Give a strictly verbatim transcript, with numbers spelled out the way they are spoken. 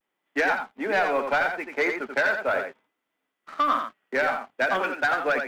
Yeah, you have a classic case of parasites. Huh. Yeah, that's what it sounds like